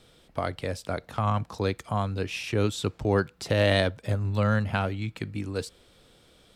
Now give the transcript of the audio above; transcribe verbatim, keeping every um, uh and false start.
podcast dot com. Click on the show support tab and learn how you could be listed